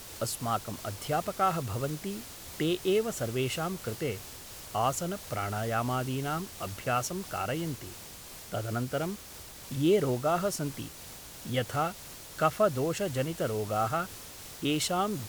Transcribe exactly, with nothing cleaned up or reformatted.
अस्माकम् अध्यापकाः भवन्ति ते एव सर्वेषां कृते आसनप्राणायामादीनाम् अभ्यासं कारयन्ति तदनन्तरं ये रोगाः सन्ति यथा कफदोषजनितरोगाः येषां